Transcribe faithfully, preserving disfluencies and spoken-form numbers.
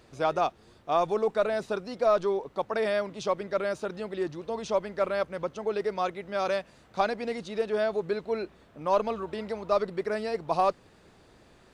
ज़्यादा वो लोग कर रहे हैं। सर्दी का जो कपड़े हैं उनकी शॉपिंग कर रहे हैं, सर्दियों के लिए जूतों की शॉपिंग कर रहे हैं, अपने बच्चों को लेके मार्केट में आ रहे हैं। खाने पीने की चीज़ें जो हैं वो बिल्कुल नॉर्मल रूटीन के मुताबिक बिक रही हैं। एक बहुत